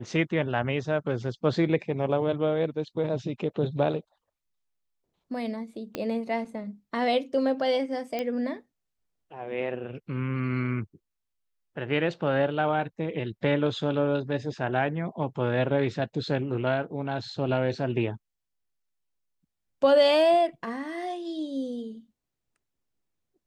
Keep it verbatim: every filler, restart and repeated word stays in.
el sitio, en la misa, pues es posible que no la vuelva a ver después, así que pues vale. Bueno, sí, tienes razón. A ver, ¿tú me puedes hacer una? A ver, mm, ¿prefieres poder lavarte el pelo solo dos veces al año o poder revisar tu celular una sola vez al día? Poder, ay,